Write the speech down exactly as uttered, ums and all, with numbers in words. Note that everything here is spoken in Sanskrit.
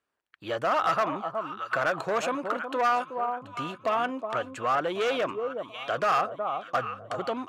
यदा अहं करघोषं कृत्वा दीपान् प्रज्वालयेयं तदा अद्भुतम्